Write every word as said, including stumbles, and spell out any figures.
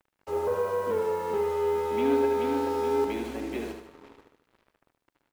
Music, music, music is